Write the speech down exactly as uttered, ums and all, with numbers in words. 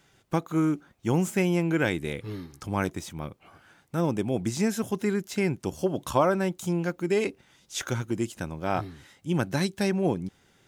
っぱくよんせんえんぐらいで泊まれてしまう、うん、なのでもうビジネスホテルチェーンとほぼ変わらない金額で宿泊できたのが、うん、今だいたいもう